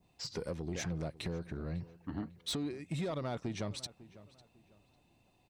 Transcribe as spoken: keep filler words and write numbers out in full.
It's the evolution yeah. of that character, right? Mm-hmm. So he automatically jumps to